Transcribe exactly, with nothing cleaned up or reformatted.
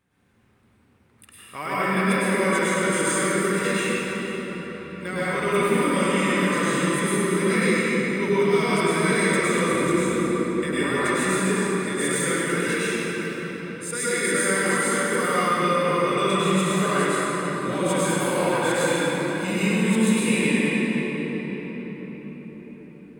I am the Lord of sanctification. Now, what do you want to do? Jesus will be who allows the way to truth and righteousness and sanctification. Say yourself, sanctified by the blood of Jesus Christ, once and for all, that he who is king.